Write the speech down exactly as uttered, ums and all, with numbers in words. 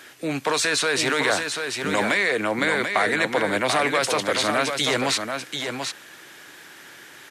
un proceso de decir, oiga, de decir, no me, no me, no me páguenle no por lo menos algo a estas personas, y hemos, y hemos